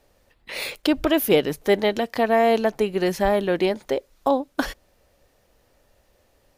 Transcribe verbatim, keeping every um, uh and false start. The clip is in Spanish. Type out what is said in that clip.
¿Qué prefieres, tener la cara de la tigresa del oriente o